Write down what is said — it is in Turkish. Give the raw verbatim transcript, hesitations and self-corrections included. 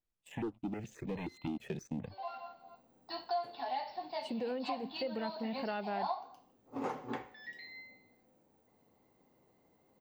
sürekli bir sigara isteği içerisinde. Şimdi öncelikle bırakmaya karar verdim.